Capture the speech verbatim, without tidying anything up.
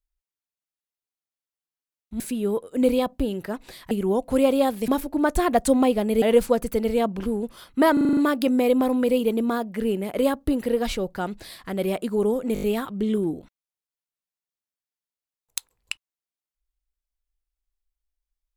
Fio nĩ rĩa pink airwo kũrĩa rĩa thĩ mabuku matandatũ maiganĩrĩire rĩbuatĩte nĩ rĩa blue maya mangĩ merĩ marũmĩrĩire nĩ ma green rĩa pink rĩgacoka na rĩa igũrũ nĩ rĩa blue.